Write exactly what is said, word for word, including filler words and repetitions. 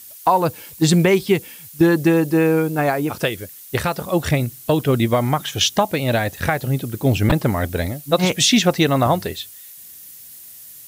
alle... Dus een beetje de... de, de nou ja, je... Wacht even. Je gaat toch ook geen auto die waar Max Verstappen in rijdt, ga je toch niet op de consumentenmarkt brengen? Dat nee. is precies wat hier aan de hand is.